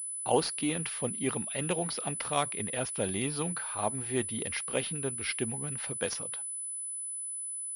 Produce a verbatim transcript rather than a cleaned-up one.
Ausgehend von Ihrem Änderungsantrag in erster Lesung haben wir die entsprechenden Bestimmungen verbessert.